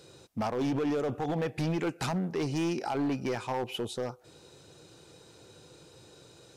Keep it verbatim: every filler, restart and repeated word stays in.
나로 입을 열어 복음의 비밀을 담대히 알리게 하옵소서.